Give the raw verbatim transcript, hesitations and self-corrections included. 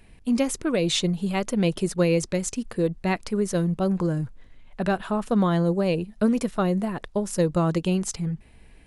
In desperation, he had to make his way as best he could back to his own bungalow, about half a mile away, only to find that also barred against him.